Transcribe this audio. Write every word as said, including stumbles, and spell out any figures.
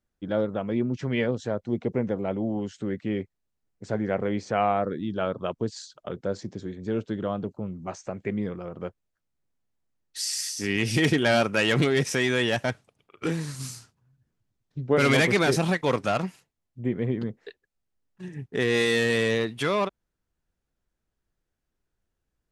y la verdad me dio mucho miedo, o sea, tuve que prender la luz, tuve que salir a revisar y la verdad, pues, ahorita si te soy sincero, estoy grabando con bastante miedo, la verdad. Sí, la verdad, yo me hubiese ido ya. Bueno, Pero no, mira que pues me que, haces recordar. dime, dime. eh, yo